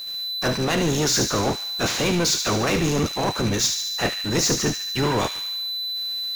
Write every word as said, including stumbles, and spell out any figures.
And many years ago, a famous Arabian alchemist had visited Europe.